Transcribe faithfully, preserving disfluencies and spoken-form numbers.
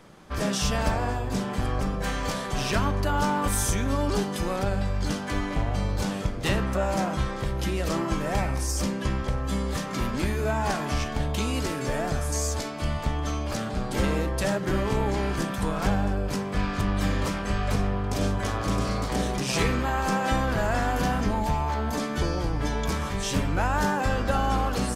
Ta chair, j'entends sur le toit des pas qui renversent, des nuages qui déversent, des tableaux de toi. J'ai mal à l'amour, j'ai mal dans les